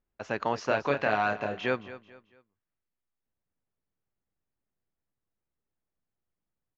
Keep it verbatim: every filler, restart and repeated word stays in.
Ça consiste à quoi ta, ta job?